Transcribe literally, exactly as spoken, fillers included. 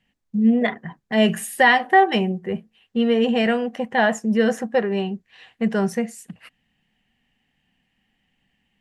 Nada, exactamente. Y me dijeron que estaba yo súper bien. Entonces,